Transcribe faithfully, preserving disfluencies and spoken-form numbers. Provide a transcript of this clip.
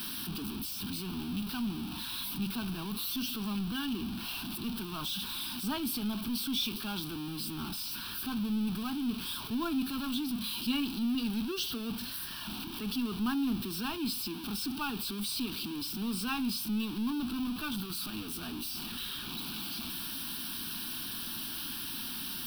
Это никому, никогда. Вот все, что вам дали, это ваше. Зависть, она присуща каждому из нас. Как бы мы ни говорили, ой, никогда в жизни. Я имею в виду, что вот такие вот моменты зависти просыпаются, у всех есть. Но зависть не... Ну, например, у каждого своя зависть.